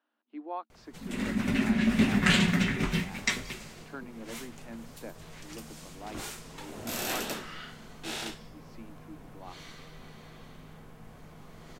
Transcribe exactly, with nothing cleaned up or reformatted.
He walked six or seven miles, turning at every ten steps to look at the light and the which could be seen through the block.